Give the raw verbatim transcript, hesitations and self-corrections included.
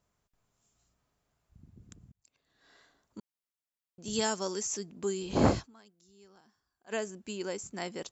дьяволы судьбы могила разбилась на вертеп